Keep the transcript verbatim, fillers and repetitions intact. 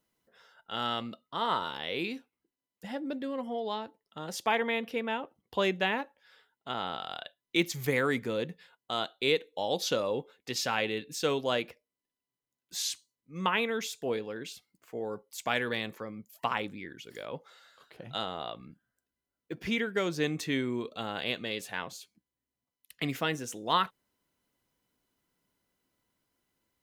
Um, I haven't been doing a whole lot. Uh, Spider-Man came out, played that. Uh, it's very good. Uh, it also decided, so like sp- minor spoilers for Spider-Man from five years ago. Okay. Um, Peter goes into uh, Aunt May's house and he finds this locked